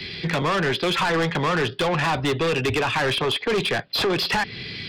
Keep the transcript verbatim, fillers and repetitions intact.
income earners, those higher income earners don't have the ability to get a higher Social Security check. So it's tax